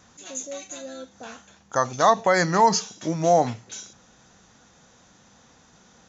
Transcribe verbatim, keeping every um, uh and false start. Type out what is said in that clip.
когда поймешь умом.